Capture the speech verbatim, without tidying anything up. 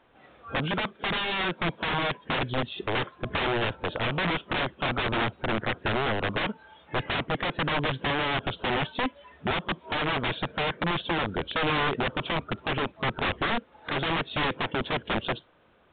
Brzydko, które są w stanie stwierdzić, jak skupiony jesteś. Albo masz projekt organizacyjny Eurogor. Jest to aplikacja do uwierzytelnienia tożsamości na podstawie waszych charakterystycznych mózgu. Czyli na początku tworząc swój profil, każemy ci takim czepkiem